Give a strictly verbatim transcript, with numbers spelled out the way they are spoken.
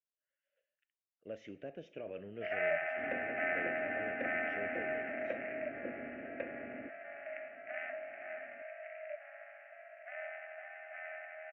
La ciutat es troba en una zona industrial dedicada a la producció de taulells.